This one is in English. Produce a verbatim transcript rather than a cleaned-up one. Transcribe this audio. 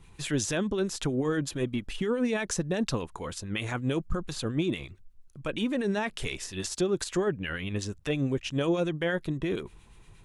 This resemblance to words may be purely accidental, of course, and may have no purpose or meaning, but even in that case, it is still extraordinary and is a thing which no other bear can do.